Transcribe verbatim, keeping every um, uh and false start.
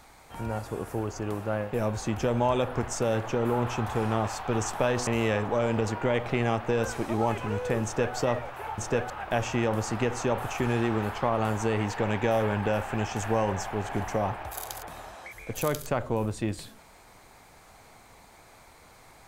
And that's what the forwards did all day. Yeah, obviously Joe Marler puts uh, Joe Launch into a nice bit of space. And he, uh, Owen does a great clean out there. That's what you want when the ten steps up. Steps. Ashley obviously gets the opportunity when the try line's there. He's going to go and uh, finish as well and scores a good try. A choke tackle obviously is